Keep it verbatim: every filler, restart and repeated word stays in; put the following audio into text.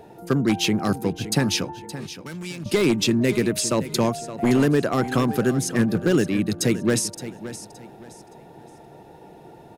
from reaching our full potential. When we engage in negative self-talk, we limit our confidence and ability to take risks.